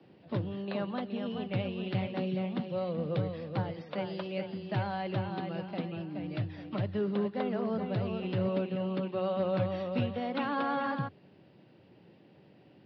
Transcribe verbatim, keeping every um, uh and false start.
പുണ്യമദീനയിലണയുമ്പോൾ വാത്സല്യത്താലും കനിഞ്ഞ മധുകളോർമ്മയിലോടുമ്പോൾ വിടരാ